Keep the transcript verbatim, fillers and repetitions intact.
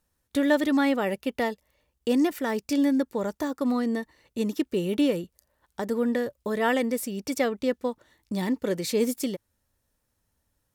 മറ്റുള്ളവരുമായി വഴക്കിട്ടാൽ എന്നെ ഫ്ലൈറ്റിൽ നിന്ന് പുറത്താക്കുമോ എന്ന് എനിക്ക് പേടിയായി, അതുകൊണ്ട് ഒരാൾ എൻറെ സീറ്റ് ചവിട്ടിയപ്പോ ഞാൻ പ്രതിഷേധിച്ചില്ല.